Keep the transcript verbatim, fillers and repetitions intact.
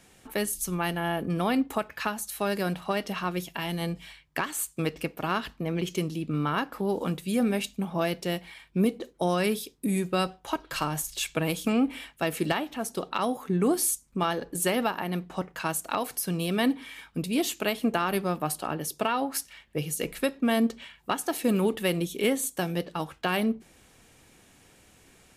Zu meiner neuen Podcast-Folge und heute habe ich einen Gast mitgebracht, nämlich den lieben Marco, und wir möchten heute mit euch über Podcasts sprechen, weil vielleicht hast du auch Lust, mal selber einen Podcast aufzunehmen, und wir sprechen darüber, was du alles brauchst, welches Equipment, was dafür notwendig ist, damit auch dein